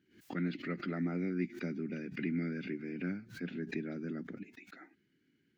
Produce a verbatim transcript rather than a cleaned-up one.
Quan es proclamà la dictadura de Primo de Rivera es retirà de la política.